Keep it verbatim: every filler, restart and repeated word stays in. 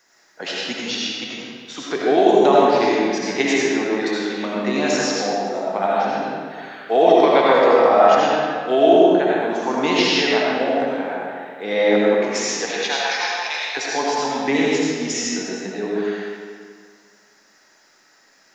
A gente tem que, a gente tem que super, ou dar um jeito de reescrever o texto e manter essas fontes na página, ou trocar para outra página, ou, cara, quando for mexer na conta, cara, é, porque a gente acha que as contas estão bem explícitas, entendeu?